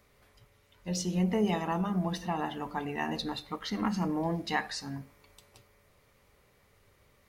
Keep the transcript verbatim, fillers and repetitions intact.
El siguiente diagrama muestra a las localidades más próximas a Mount Jackson.